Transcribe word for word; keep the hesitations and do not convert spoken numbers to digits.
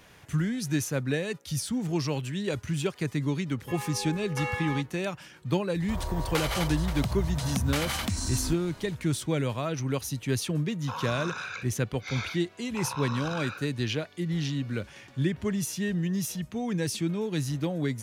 Plus des sablettes qui s'ouvrent aujourd'hui à plusieurs catégories de professionnels dits prioritaires dans la lutte contre la pandémie de covid dix-neuf, et ce, quel que soit leur âge ou leur situation médicale. Les sapeurs-pompiers et les soignants étaient déjà éligibles. Les policiers municipaux ou nationaux résidant ou exerçant